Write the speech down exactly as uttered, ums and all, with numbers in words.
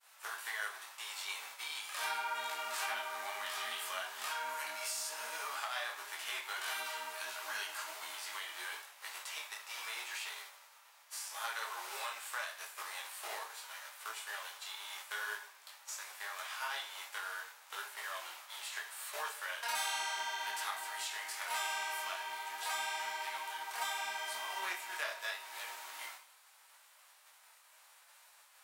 Third finger over to D, G, and B. It's kind of the one way to do E flat. We're going to be so high up with the capo note. There's a really cool, easy way to do it. We can take the D major shape, slide it over one fret to three and four. So I got first finger on the G third, second finger on the high E third, third finger on the E string fourth fret. The top three strings have E flat majors. So all the way through that, that